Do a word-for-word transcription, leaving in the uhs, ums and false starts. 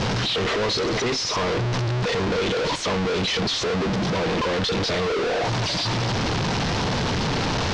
It was at this time he made the foundations for the modern garden tangle wall.